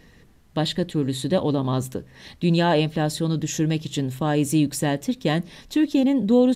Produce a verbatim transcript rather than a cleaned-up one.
Başka türlüsü de olamazdı. Dünya enflasyonu düşürmek için faizi yükseltirken Türkiye'nin doğru